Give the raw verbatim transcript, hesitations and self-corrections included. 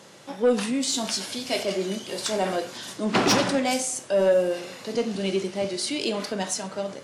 Revue scientifique, académique sur la mode. Donc je te laisse euh, peut-être nous donner des détails dessus et on te remercie encore